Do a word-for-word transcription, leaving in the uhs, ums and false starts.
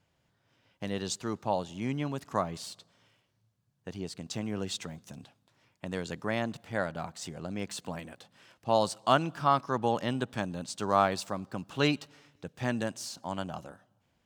And it is through Paul's union with Christ that he is continually strengthened. And there is a grand paradox here. Let me explain it. Paul's unconquerable independence derives from complete dependence on another.